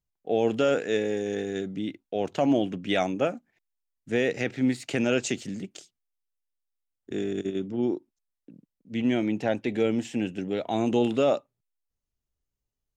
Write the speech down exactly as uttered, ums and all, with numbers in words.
Orada e, bir ortam oldu bir anda ve hepimiz kenara çekildik. E, bu bilmiyorum, internette görmüşsünüzdür, böyle Anadolu'da